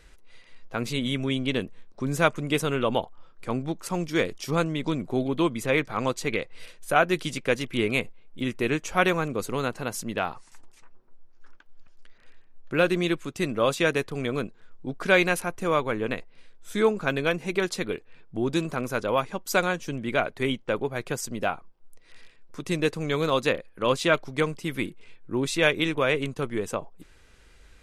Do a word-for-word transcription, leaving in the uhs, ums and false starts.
당시 이 무인기는 군사 분계선을 넘어 경북 성주의 주한미군 고고도 미사일 방어체계 사드 기지까지 비행해 일대를 촬영한 것으로 나타났습니다. 블라디미르 푸틴 러시아 대통령은 우크라이나 사태와 관련해 수용 가능한 해결책을 모든 당사자와 협상할 준비가 돼 있다고 밝혔습니다. 푸틴 대통령은 어제 러시아 국영티비 로시아 일과의 인터뷰에서